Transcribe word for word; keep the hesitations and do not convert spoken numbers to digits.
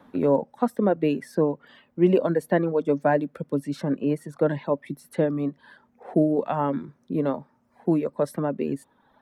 your customer base. So really understanding what your value proposition is is going to help you determine who um you know who your customer base